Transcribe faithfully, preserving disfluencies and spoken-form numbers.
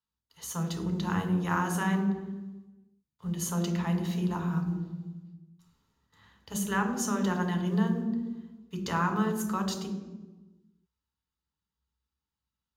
Es sollte unter einem Jahr sein und es sollte keine Fehler haben. Das Lamm soll daran erinnern, wie damals Gott die